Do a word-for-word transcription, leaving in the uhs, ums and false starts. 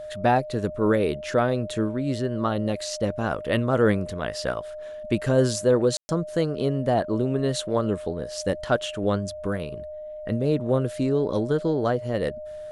back to the parade, trying to reason my next step out, and muttering to myself, because there was something in that luminous wonderfulness that touched one's brain, and made one feel a little lightheaded.